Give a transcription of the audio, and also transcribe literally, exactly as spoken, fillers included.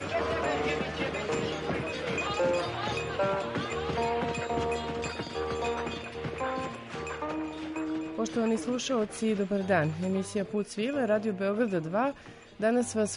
Poštovani slušaoci, dobar dan. Emisija Put svile, Radio Beograda dva. Danas vas